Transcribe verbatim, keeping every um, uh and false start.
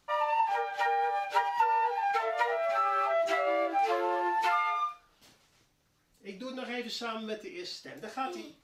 Ik doe het nog even samen met de eerste stem. Daar gaat hij.